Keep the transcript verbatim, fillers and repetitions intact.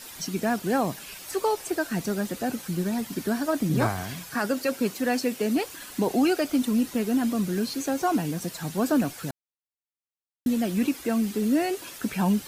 시기도 하고요. 수거업체가 가져가서 따로 분류를 하기도 하거든요. 네. 가급적 배출하실 때는 뭐 우유 같은 종이팩은 한번 물로 씻어서 말려서 접어서 넣고요. 이나 유리병 등은 그 병